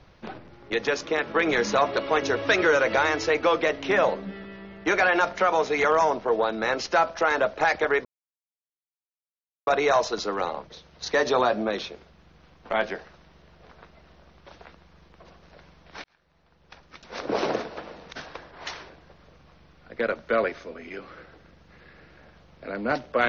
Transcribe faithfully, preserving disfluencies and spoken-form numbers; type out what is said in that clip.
You just can't bring yourself to point your finger at a guy and say, go get killed. You got enough troubles of your own for one man. Stop trying to pack everybody else's around. Schedule admission. Roger. I got a belly full of you. And I'm not buying